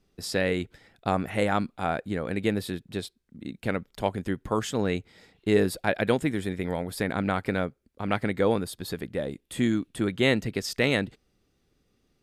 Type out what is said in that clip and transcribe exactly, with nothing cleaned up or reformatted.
say, um, hey, I'm, uh, you know, and again, this is just kind of talking through personally, is I, I don't think there's anything wrong with saying I'm not gonna I'm not gonna go on this specific day. To to again take a stand.